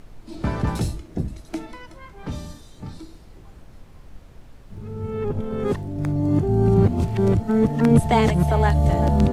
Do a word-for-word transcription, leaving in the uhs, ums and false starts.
Static selected.